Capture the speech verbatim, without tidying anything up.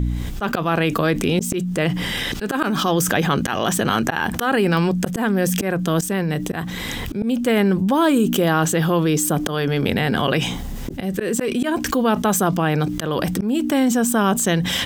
takavarikoitiin sitten. No, tämä on hauska ihan tällaisenaan tämä tarina, mutta tämä myös kertoo sen, että miten vaikeaa se hovissa toimiminen oli. Että se jatkuva tasapainottelu, että miten sä saat sen